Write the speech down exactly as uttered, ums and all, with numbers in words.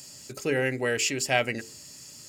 the clearing where she was having